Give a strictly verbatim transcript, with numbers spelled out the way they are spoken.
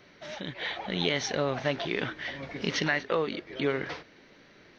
Yes, oh, thank you. It's a nice, oh, you're,